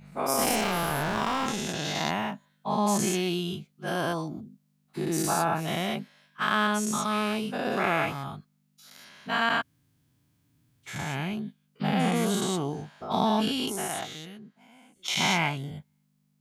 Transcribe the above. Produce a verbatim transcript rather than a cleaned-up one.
Ollie, little gooseneck, and my friend. Now, train, little Ollie, chain.